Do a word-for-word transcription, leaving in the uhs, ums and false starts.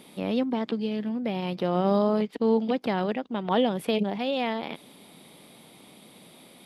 Dạ giống ba tôi ghê luôn đó bà. Trời ơi thương quá trời quá đất, mà mỗi lần xem là thấy à,